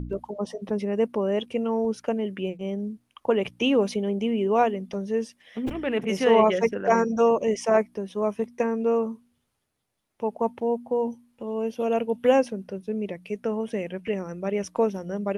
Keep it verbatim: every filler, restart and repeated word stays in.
como sensaciones de poder que no buscan el bien colectivo, sino individual. Entonces, un beneficio eso va de afectando, solamente. Exacto, eso va afectando poco a poco todo eso a largo plazo. Entonces, mira que todo se ve reflejado en varias cosas, ¿no? En varios